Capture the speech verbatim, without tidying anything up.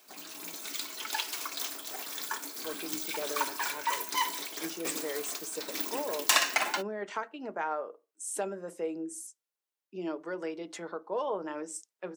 working together in a package, and she has a very specific goal. And we were talking about some of the things, you know, related to her goal, and I was I was